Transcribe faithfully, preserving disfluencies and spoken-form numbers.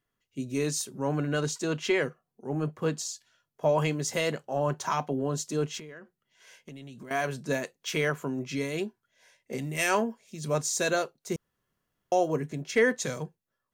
He gives Roman another steel chair. Roman puts Paul Heyman's head on top of one steel chair. And then he grabs that chair from Jay. And now he's about to set up to hit Paul with a concerto